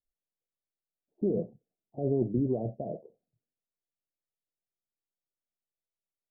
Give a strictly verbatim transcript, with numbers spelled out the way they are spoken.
Sure, I will be right back.